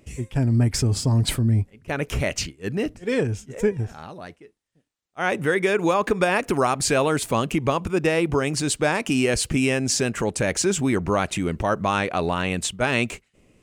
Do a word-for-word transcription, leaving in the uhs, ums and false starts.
it kind of makes those songs for me. It's kind of catchy, isn't it? It is. Yeah, it is. I like it. All right, very good. Welcome back to Rob Sellers' Funky Bump of the Day. Brings us back, E S P N Central Texas. We are brought to you in part by Alliance Bank.